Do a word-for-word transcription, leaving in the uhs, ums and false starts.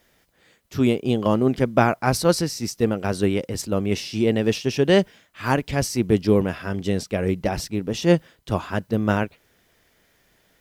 توی این قانون که بر اساس سیستم قضایی اسلامی شیعه نوشته شده، هر کسی به جرم همجنسگرایی دستگیر بشه تا حد مرگ